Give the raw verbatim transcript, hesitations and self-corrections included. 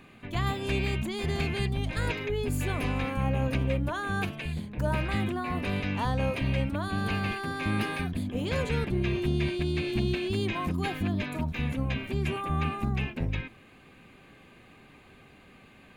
Car il était devenu impuissant, alors il est mort comme un gland, alors il est mort. Et aujourd'hui, mon coiffeur est en prison, prison.